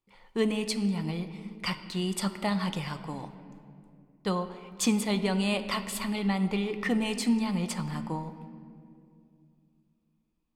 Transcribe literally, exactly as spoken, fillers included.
은혜 중량을 각기 적당하게 하고 또 진설병에 각 상을 만들 금의 중량을 정하고